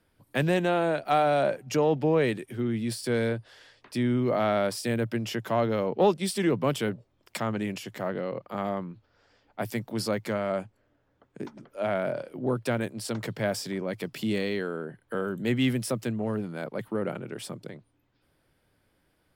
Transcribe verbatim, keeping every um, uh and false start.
And then uh, uh, Joel Boyd, who used to do uh, stand-up in Chicago. Well, used to do a bunch of comedy in Chicago. Um, I think was like uh, uh, worked on it in some capacity, like a P A or or maybe even something more than that, like wrote on it or something.